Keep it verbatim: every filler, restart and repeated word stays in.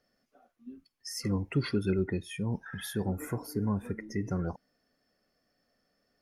Si l'on touche aux allocations, ils seront forcément affectés dans leur